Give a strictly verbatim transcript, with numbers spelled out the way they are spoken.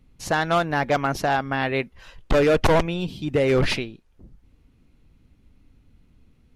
Sano Nagamasa married Toyotomi Hideyoshi.